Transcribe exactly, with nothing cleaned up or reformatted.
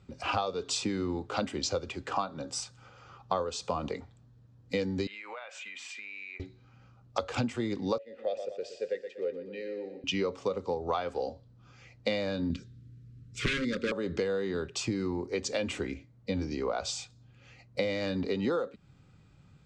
how the two countries, how the two continents are responding. In the U S, you see a country looking across the Pacific to a new geopolitical rival and throwing up every barrier to its entry into the U S. And in Europe,